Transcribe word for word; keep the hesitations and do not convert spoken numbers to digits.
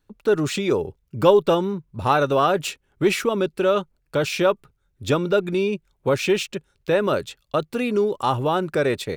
સપ્તઋષિઓ ગૌતમ, ભારદ્વાજ, વિશ્વામિત્ર, કશ્યપ, જમદગ્નિ, વશિષ્ઠ તેમજ અત્રિનું આહ્વાન કરે છે.